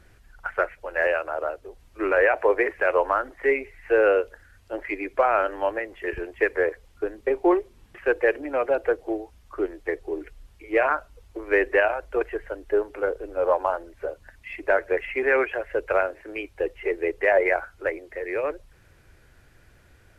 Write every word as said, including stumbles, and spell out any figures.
Așa spunea Ioana Radu. La ea povestea romanței să înfiripa în moment ce își începe cântecul, să termină odată cu cântecul. Ea vedea tot ce se întâmplă în romanță și dacă și reușea să transmită ce vedea ea la interior,